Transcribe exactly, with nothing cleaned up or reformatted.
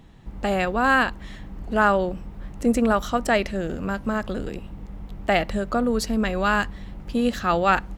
แต่ว่าเราจริงๆเราเข้าใจเธอมากๆเลยแต่เธอก็รู้ใช่ไหมว่าพี่เขาอะ